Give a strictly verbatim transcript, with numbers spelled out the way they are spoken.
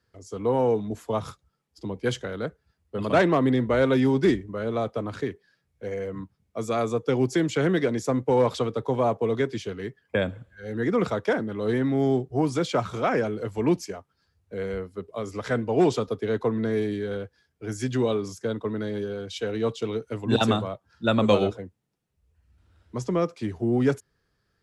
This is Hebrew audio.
אז זה לא מופרך, זאת אומרת, יש כאלה, והם עדיין מאמינים באל היהודי, באל התנ"כי. אז, אז התירוצים שהם יגידו, אני שם פה עכשיו את הכובע האפולוגטי שלי, כן. הם יגידו לך, כן, אלוהים הוא, הוא זה שאחראי על אבולוציה. אז לכן ברור שאתה תראה כל מיני residuals, כן, כל מיני שאריות של אבולוציה. למה? למה ברור? מה זאת אומרת? כי הוא יצא...